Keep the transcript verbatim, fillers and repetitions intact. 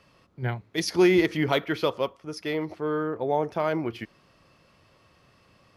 No. Basically, if you hyped yourself up for this game for a long time, which you